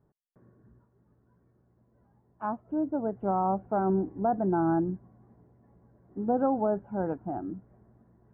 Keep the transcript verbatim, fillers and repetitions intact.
After the withdrawal from Lebanon, little was heard of him.